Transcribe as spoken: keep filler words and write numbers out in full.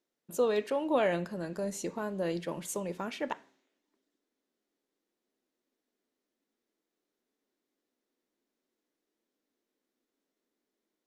作为中国人可能更喜欢的一种送礼方式吧。